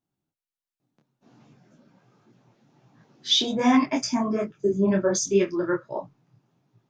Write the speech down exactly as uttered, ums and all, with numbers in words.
She then attended the University of Liverpool.